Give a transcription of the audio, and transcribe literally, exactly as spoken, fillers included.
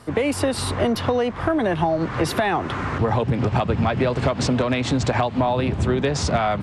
basis until a permanent home is found. We're hoping the public might be able to come up with some donations to help Molly through this. Um,